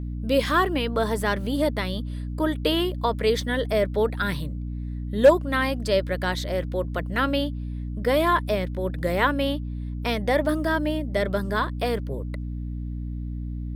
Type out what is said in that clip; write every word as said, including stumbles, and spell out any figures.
बिहार में ॿ हज़ार वीह ताईं कुल टे ऑपरेशनल एयरपोर्ट आहिनि, लोकनायक जयप्रकाश एयरपोर्ट पटना में, गया एयरपोर्ट गया में ऐं दरभंगा में दरभंगा एयरपोर्ट।